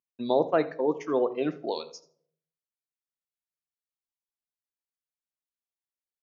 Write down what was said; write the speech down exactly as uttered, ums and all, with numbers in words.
multicultural influence.